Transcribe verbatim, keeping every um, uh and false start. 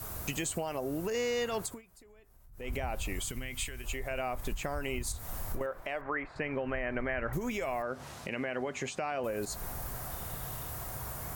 If you just want a little tweak to it, they got you. So make sure that you head off to Charney's, where every single man, no matter who you are and no matter what your style is,